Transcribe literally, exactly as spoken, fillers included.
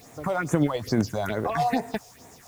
Put on some weight since then. Oh.